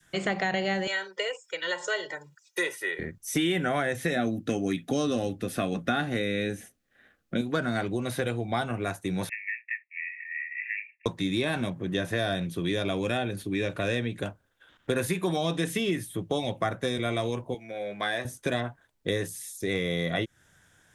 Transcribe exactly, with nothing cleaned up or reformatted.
esa carga de antes que no la sueltan. Sí, sí. Sí, no, ese autoboicodo, autosabotaje es, eh, bueno, en algunos seres humanos lastimosamente cotidiano, pues ya sea en su vida laboral, en su vida académica. Pero sí, como vos decís, supongo, parte de la labor como maestra es, eh, hay